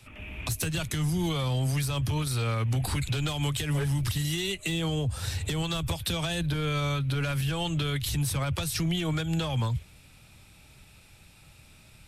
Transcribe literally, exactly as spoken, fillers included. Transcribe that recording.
C'est-à-dire que vous, on vous impose beaucoup de normes auxquelles vous vous pliez et on et on importerait de de la viande qui ne serait pas soumise aux mêmes normes. Hein.